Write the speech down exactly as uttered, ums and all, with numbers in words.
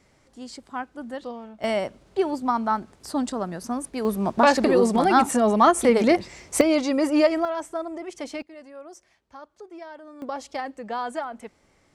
işi farklıdır. Doğru. Ee, bir uzmandan sonuç alamıyorsanız bir uzman başka, başka bir, bir uzmana, uzmana gitsin o zaman sevgili gidebilir. Seyircimiz. İyi yayınlar Aslı Hanım demiş. Teşekkür ediyoruz. Tatlı diyarının başkenti Gaziantep